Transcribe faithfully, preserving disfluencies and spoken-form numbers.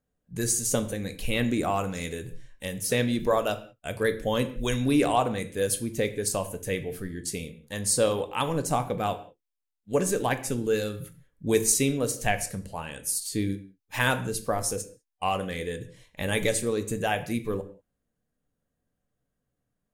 this is something that can be automated. And Sammy, you brought up a great point. When we automate this, we take this off the table for your team. And so I want to talk about what is it like to live with seamless tax compliance, to have this process automated, and I guess really to dive deeper.